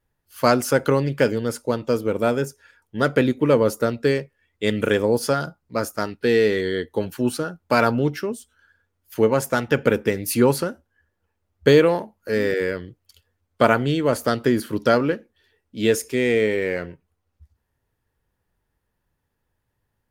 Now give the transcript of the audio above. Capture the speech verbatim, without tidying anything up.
falsa crónica de unas cuantas verdades. Una película bastante enredosa, bastante confusa. Para muchos fue bastante pretenciosa, pero eh, para mí bastante disfrutable. Y es que